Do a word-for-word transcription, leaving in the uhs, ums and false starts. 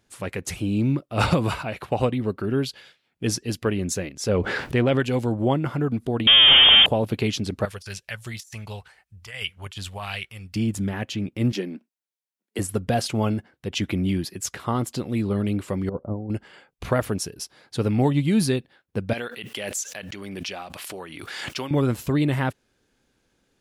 like a team of high quality recruiters is, is pretty insane. So they leverage over one hundred forty qualifications and preferences every single day, which is why Indeed's matching engine is the best one that you can use. It's constantly learning from your own preferences. So the more you use it, the better it gets at doing the job for you. Join more than three and a half